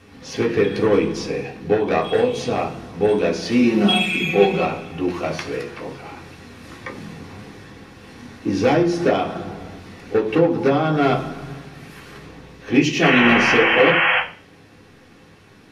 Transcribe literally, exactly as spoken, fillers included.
Svete Trojice, Boga Oca, Boga Sina i Boga Duha Svetoga. I zaista od tog dana hrišćanima se od...